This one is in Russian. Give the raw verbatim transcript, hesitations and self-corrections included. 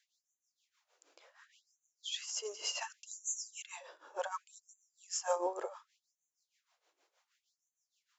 шестидесятая серия рамона изаура.